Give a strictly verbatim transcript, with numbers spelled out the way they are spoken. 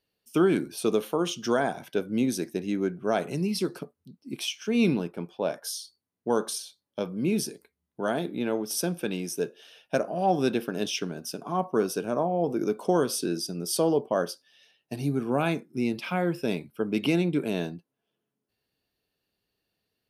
through. So the first draft of music that he would write, and these are co- extremely complex works of music, right? You know, with symphonies that had all the different instruments and operas that had all the, the choruses and the solo parts. And he would write the entire thing from beginning to end